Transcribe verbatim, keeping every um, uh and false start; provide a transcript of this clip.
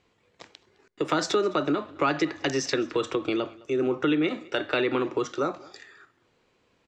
First வந்து பார்த்தீங்கன்னா project assistant post ஓகேங்களா. இது முற்றிலுமே தற்காலிகமான போஸ்ட்டு தான்.